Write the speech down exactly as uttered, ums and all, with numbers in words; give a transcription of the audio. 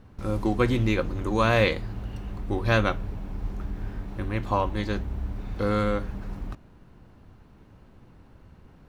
เออกูก็ยินดีกับมึงด้วยกูแค่แบบยังไม่พร้อมที่จะเออ